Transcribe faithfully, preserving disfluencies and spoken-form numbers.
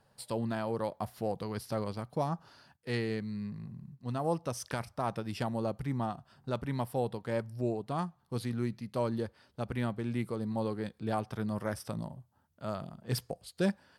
costa un euro a foto questa cosa qua. E una volta scartata, diciamo, la prima, la prima foto che è vuota, così lui ti toglie la prima pellicola in modo che le altre non restano uh, esposte,